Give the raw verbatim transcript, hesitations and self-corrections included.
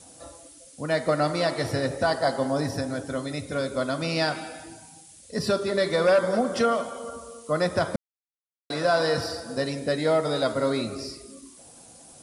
una economía que se destaca, como dice nuestro ministro de Economía. Eso tiene que ver mucho con estas peculiaridades del interior de la provincia.